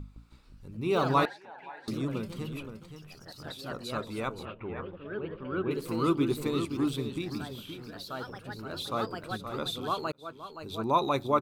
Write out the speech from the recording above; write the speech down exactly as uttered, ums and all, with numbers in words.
And Neon lights the human attention. Outside the Apple store. Wait for Ruby to finish bruising B B. Aside between presses. It's a lot like what